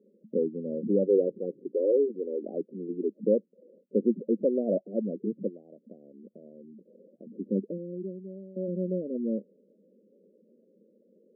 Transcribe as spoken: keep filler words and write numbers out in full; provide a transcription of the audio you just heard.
So, you know, whoever else wants to go, you know, I can lead a trip. Because it's, it's a lot of, I'm like, it's a lot of fun. And, and she's like, oh, I don't know, I don't know. And I'm like,